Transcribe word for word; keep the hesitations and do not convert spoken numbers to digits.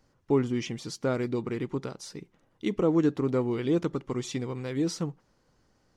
пользующимся старой доброй репутацией, и проводят трудовое лето под парусиновым навесом